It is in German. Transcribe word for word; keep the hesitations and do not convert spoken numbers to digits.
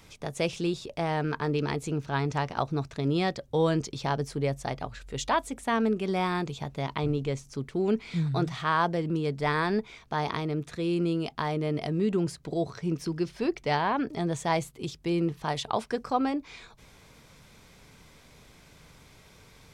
tatsächlich ähm, an dem einzigen freien Tag auch noch trainiert und ich habe zu der Zeit auch für Staatsexamen gelernt. Ich hatte einiges zu tun mhm. und habe mir dann bei einem Training einen Ermüdungsbruch hinzugefügt. Ja? Das heißt, ich bin falsch aufgekommen.